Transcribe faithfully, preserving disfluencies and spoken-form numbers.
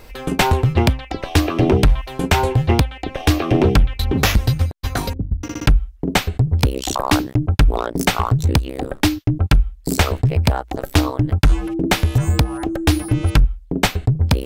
Deshaun wants to talk to you, so pick up the phone.